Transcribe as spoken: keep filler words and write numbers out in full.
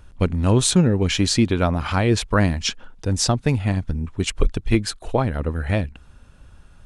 But no sooner was she seated on the highest branch than something happened which put the pigs quite out of her head.